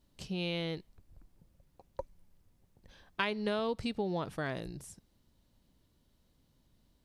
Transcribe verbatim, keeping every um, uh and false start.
can't, I know people want friends.